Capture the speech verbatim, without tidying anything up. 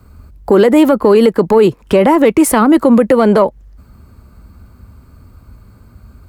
குலதெய்வ கோயிலுக்கு போய் கெடா வெட்டி சாமி கும்பிட்டு வந்தோம்.